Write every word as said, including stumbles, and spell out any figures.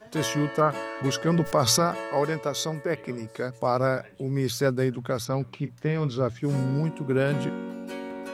A C I U está buscando passar a orientação técnica para o Ministério da Educação, que tem um desafio muito grande